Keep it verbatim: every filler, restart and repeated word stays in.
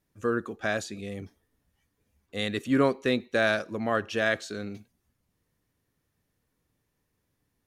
vertical passing game. And if you don't think that Lamar Jackson